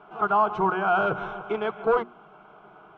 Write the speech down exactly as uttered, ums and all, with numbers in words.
कड़ा छोड़िया है इन्हें कोई